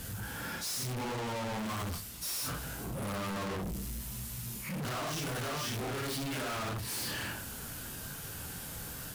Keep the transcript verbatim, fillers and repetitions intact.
symbolom ďalších a ďalších obetí a